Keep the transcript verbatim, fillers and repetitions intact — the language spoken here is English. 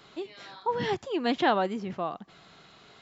eh oh wait I think you mention about this before